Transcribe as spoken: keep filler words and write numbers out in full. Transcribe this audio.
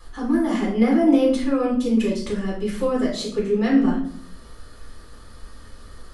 Her mother had never named her own kindred to her before that she could remember.